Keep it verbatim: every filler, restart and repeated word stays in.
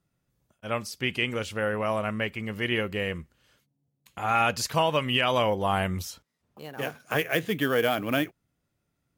I don't speak English very well, and I'm making a video game. Uh, just call them yellow limes. You know. Yeah, I, I think you're right on. When I